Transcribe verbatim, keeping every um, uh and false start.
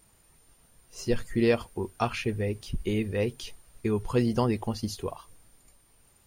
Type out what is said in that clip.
Circulaire aux archevêques et évêques et aux présidents des consistoires.